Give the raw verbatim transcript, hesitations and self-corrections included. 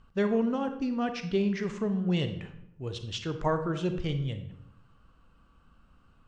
There will not be much danger from wind, was Mister Parker's opinion.